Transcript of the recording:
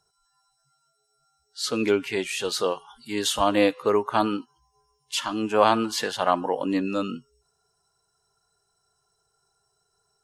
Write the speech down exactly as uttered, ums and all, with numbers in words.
성결케 해주셔서 예수 안에 거룩한 창조한 새 사람으로 옷 입는